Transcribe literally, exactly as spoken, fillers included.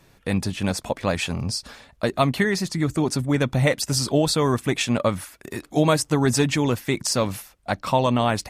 Indigenous populations. I, I'm curious as to your thoughts of whether perhaps this is also a reflection of almost the residual effects of a colonised